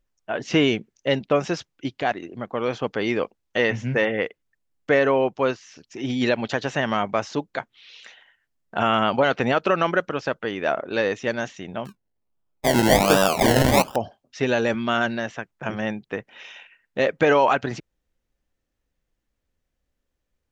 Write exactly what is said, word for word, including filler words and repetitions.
Ah, sí, entonces, Ikari, me acuerdo de su apellido. Ujú. Este, pero pues, y la muchacha se llamaba Bazooka. Ah, bueno, tenía otro nombre, pero se apellidaba, le decían así, ¿no? Entonces, un ojo, sí, la alemana, exactamente. Eh, pero al principio